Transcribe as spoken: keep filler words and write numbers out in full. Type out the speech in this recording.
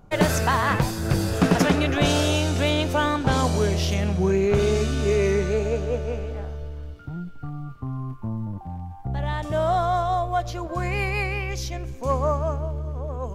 That's when you drink, drink from the wishing well. But I know what you're wishing for.